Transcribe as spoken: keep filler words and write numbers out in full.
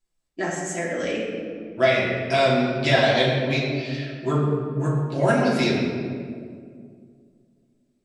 necessarily. Right. Um, yeah, and we we're we're born with the